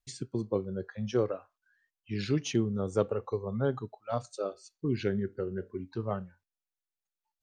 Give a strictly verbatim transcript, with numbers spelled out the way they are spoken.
miejsce pozbawione kędziora i rzucił na zabrakowanego kulawca spojrzenie pełne politowania.